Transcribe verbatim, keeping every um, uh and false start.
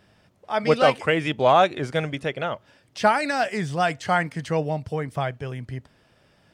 I mean, with like, a crazy blog is going to be taken out. China is like trying to control one point five billion people.